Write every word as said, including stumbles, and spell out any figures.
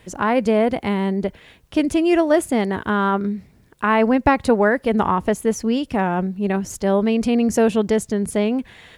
I did and continue to listen. Um, I went back to work in the office this week, um, you know, still maintaining social distancing.